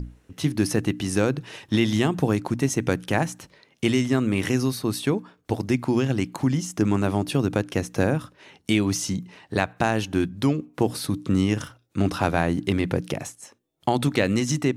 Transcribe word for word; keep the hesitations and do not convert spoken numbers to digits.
de cet épisode, les liens pour écouter ces podcasts et les liens de mes réseaux sociaux pour découvrir les coulisses de mon aventure de podcasteur et aussi la page de dons pour soutenir mon travail et mes podcasts. En tout cas, n'hésitez